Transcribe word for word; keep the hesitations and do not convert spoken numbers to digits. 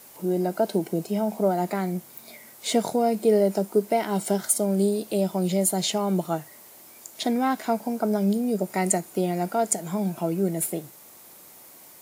พื้นแล้วก็ถูพื้นที่ห้องครัวแล้วกัน Je crois qu'il est occupé à faire son lit et ranger sa chambre ฉันว่าเขาคงกำลังยุ่งอยู่กับการจัดเตียงแล้วก็จัดห้องของเขาอยู่นะสิ